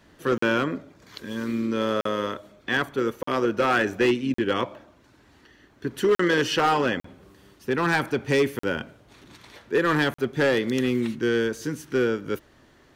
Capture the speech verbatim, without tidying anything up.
for them, and uh, after the father dies, they eat it up. Peturim Minashalem, so they don't have to pay for that. They don't have to pay, meaning the since the, the